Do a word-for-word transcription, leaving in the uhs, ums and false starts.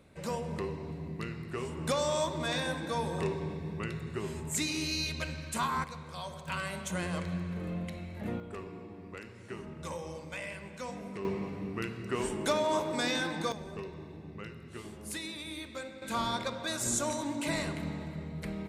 Go, go, go, man, go. Sieben Tage braucht ein Tramp. Go, man, go. Go, man, go. Go, man, go. Sieben Tage bis zum Camp.